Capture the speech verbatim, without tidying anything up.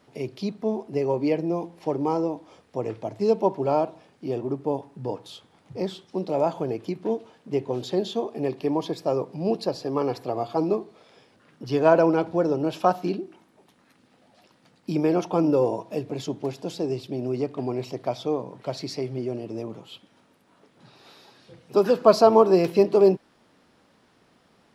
Equipo de gobierno formado por el Partido Popular y el Grupo Vox. Es un trabajo en equipo de consenso en el que hemos estado muchas semanas trabajando. Llegar a un acuerdo no es fácil, y menos cuando el presupuesto se disminuye, como en este caso, casi seis millones de euros. Entonces pasamos de ciento veinte